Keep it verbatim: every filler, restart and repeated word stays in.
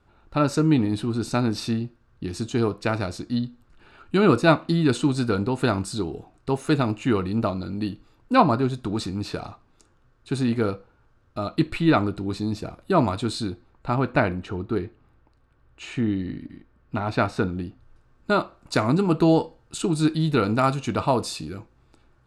他的生命灵数是三十七，也是最后加起来是一。拥有这样一的数字的人都非常自我，都非常具有领导能力，要么就是独行侠，就是一个呃一匹狼的独行侠，要么就是他会带领球队去拿下胜利。那讲了这么多数字一的人，大家就觉得好奇了，